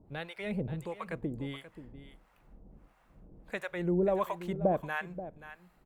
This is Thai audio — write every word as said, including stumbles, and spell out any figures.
นานี้ก็ยังเห็นทำตัวปกติดีใครจะไปรู้แล้วว่าเขาคิดแบบนั้น